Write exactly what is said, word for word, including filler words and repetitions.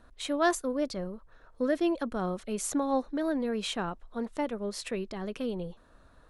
She was a widow, living above a small millinery shop on Federal Street, Allegheny.